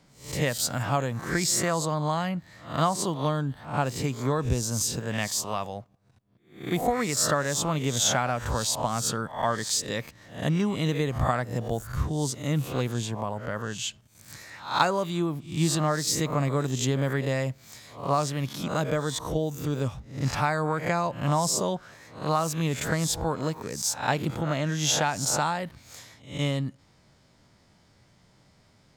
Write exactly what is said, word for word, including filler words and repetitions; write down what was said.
tips on how to increase sales online and also learn how to take your business to the next level. Before we get started, I just want to give a shout out to our sponsor, Arctic Stick, a new innovative product that both cools and flavors your bottled beverage. I love you using Arctic Stick when I go to the gym every day. It allows me to keep my beverage cold through the entire workout, and also it allows me to transport liquids. I can put my energy shot inside, and